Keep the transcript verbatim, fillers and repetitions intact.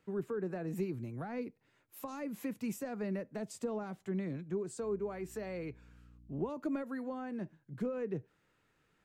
refer to that as evening, right? five fifty-seven, that's still afternoon. Do, so do I say, welcome everyone, good